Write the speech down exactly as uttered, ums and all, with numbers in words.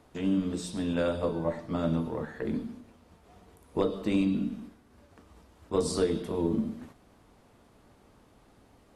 بسم الله الرحمن الرحيم والتين والزيتون